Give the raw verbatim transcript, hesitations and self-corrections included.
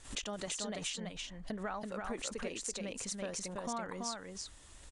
reached our destination, and Ralph, and Ralph approached the gates to make his first inquiries.